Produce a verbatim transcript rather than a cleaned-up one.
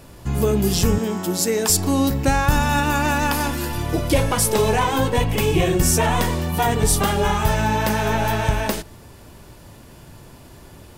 Vamos juntos escutar o que a Pastoral da Criança vai nos falar.